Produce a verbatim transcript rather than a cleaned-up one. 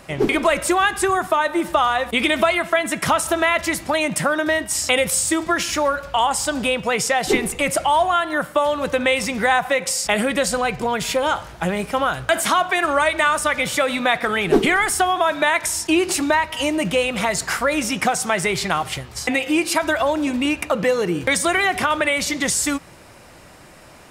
You can play two on two or five v five. You can invite your friends to custom matches, play in tournaments, and it's super short, awesome gameplay sessions. It's all on your phone with amazing graphics, and who doesn't like blowing shit up? I mean, come on. Let's hop in right now so I can show you Mech Arena. Here are some of my mechs. Each mech in the game has crazy customization options, and they each have their own unique ability. There's literally a combination to suit